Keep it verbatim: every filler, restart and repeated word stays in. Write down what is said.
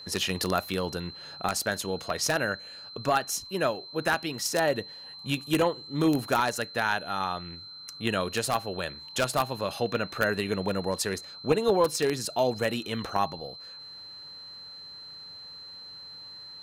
transitioning to left field, and uh, Spencer will play center. But, you know, with that being said, you, you don't move guys like that, um, you know, just off a whim, just off of a hope and a prayer that you're going to win a World Series. Winning a World Series is already improbable.